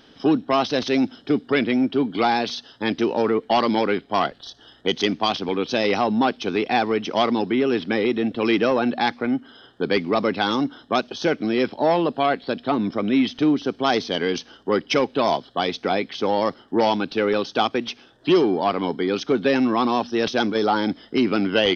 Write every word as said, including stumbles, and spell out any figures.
food processing to printing to glass and to auto automotive parts. It's impossible to say how much of the average automobile is made in Toledo and Akron, the big rubber town, but certainly if all the parts that come from these two supply centers were choked off by strikes or raw material stoppage, few automobiles could then run off the assembly line even vaguely.